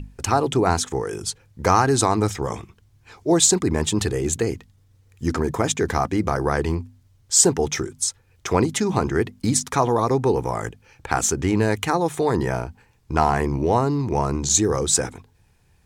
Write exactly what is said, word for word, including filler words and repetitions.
The title to ask for is God is on the Throne, or simply mention today's date. You can request your copy by writing Simple Truths, twenty-two hundred East Colorado Boulevard, Pasadena, California, nine one one zero seven.